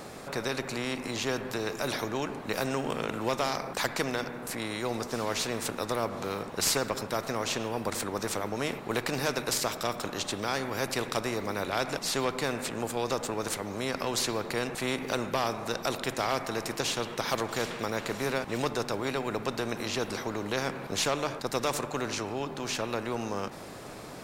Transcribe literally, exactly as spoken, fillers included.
كذلك لإيجاد الحلول، لأنه الوضع تحكمنا في يوم اثنين وعشرين في الإضراب السابق نتاع اثنين وعشرين نوفمبر في الوظيفة العمومية، ولكن هذا الاستحقاق الاجتماعي وهذه القضية معناها العادلة سواء كان في المفاوضات في الوظيفة العمومية أو سواء كان في بعض القطاعات التي تشهد تحركات معناها كبيرة لمدة طويلة، ولابد من إيجاد الحلول لها. إن شاء الله تتضافر كل الجهود، وإن شاء الله اليوم